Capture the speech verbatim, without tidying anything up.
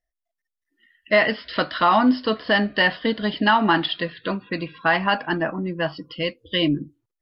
Er ist Vertrauensdozent der Friedrich-Naumann-Stiftung für die Freiheit an der Universität Bremen.